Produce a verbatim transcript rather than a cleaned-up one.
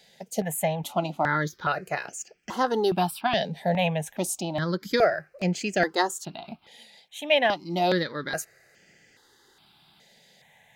To the Same twenty-four Hours podcast. I have a new best friend. Her name is Christina LeCure, and she's our guest today. She may not know that we're best